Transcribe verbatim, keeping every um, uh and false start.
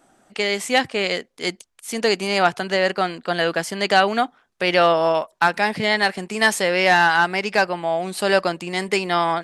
Que decías que eh, siento que tiene bastante que ver con, con la educación de cada uno, pero acá en general en Argentina se ve a América como un solo continente y no,